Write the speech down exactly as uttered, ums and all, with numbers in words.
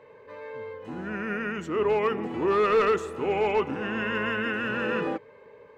Misero in questo dì